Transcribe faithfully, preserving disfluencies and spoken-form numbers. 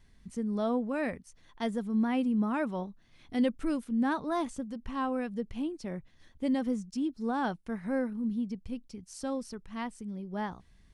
It's in low words, as of a mighty marvel, and a proof not less of the power of the painter than of his deep love for her whom he depicted so surpassingly well.